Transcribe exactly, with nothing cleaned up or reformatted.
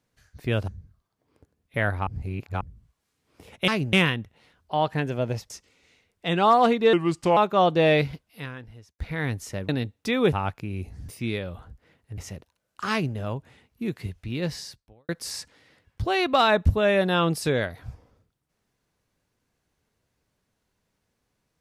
field air hockey, and all kinds of other stuff. And all he did was talk all day. And his parents said, "What are you going to do with hockey with you?" And he said, "I know. You could be a sports play-by-play announcer."